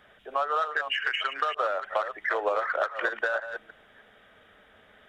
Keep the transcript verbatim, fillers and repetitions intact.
İnaqurasiya çıxışında da faktiki olaraq əslində